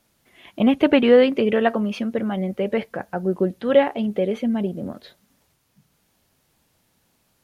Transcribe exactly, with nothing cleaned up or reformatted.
En este período integró la Comisión Permanente de Pesca, Acuicultura e Intereses Marítimos.